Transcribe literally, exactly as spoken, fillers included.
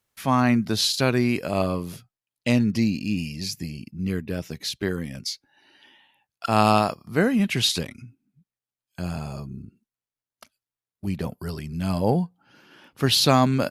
find the study of N D Es, the near-death experience, uh, very interesting. Um, we don't really know. For some,